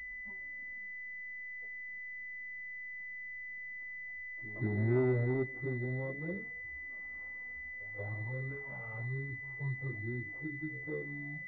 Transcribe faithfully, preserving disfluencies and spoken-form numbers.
মানে তাহলে আমি ফোনটা রেখে দিতাম।